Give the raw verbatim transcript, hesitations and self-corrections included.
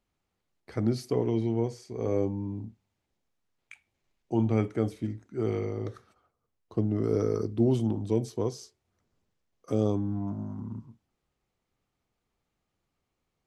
Kanister oder sowas. Ähm, und halt ganz viel äh, Kon äh, Dosen und sonst was. Ähm,